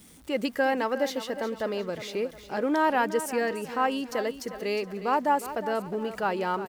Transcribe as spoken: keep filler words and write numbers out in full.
नवत्यधिक नवदशशतं तमे वर्षे अरुणाराजस्य रिहाई चलच्चित्रे विवादास्पद भूमिकायां